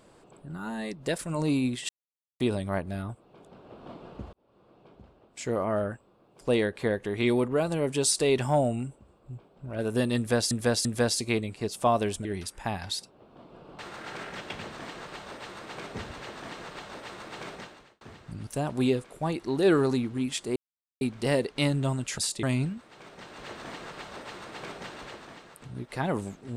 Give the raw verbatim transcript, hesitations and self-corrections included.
And I definitely feeling right now. I'm sure our player character here would rather have just stayed home rather than invest invest investigating his father's mysterious past. And with that, we have quite literally reached a, a dead end on the train. We kind of